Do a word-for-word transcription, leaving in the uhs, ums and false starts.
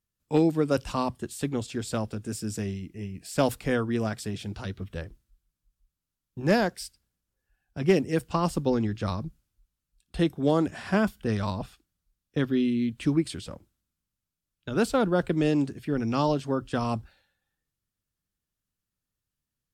over the top that signals to yourself that this is a, a self-care relaxation type of day. Next, again, if possible in your job, take one half day off every two weeks or so. Now, this I would recommend if you're in a knowledge work job.